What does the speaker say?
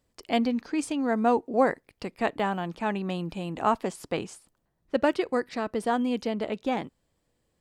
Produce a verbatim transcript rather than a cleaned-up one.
and increasing remote work to cut down on county-maintained office space. The budget workshop is on the agenda again.